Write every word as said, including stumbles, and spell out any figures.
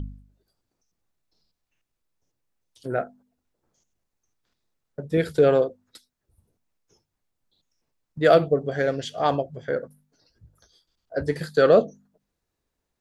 لا. دي اختيارات. دي أكبر بحيرة مش أعمق بحيرة. أديك اختيارات.